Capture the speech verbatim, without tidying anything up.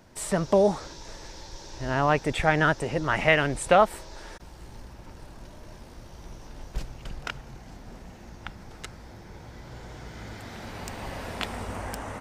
simple, and I like to try not to hit my head on stuff.